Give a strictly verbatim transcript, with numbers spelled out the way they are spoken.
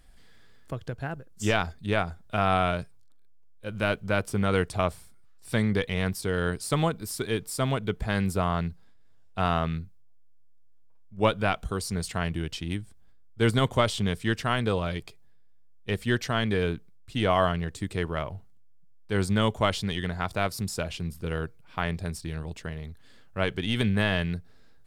fucked up habits. Yeah, yeah. Uh, that that's another tough thing to answer. Somewhat, it somewhat depends on um, what that person is trying to achieve. There's no question if you're trying to like, if you're trying to P R on your two K row, there's no question that you're going to have to have some sessions that are high intensity interval training, right? But even then,